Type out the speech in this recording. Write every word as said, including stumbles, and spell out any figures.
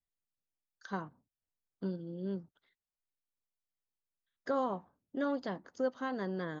ค่ะอืม ก็นอกจากเสื้อผ้าหนา